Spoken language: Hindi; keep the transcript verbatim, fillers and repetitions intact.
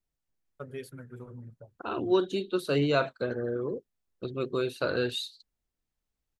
सब देश में विरोध मिलता है। हाँ वो चीज तो सही आप कह रहे हो, उसमें कोई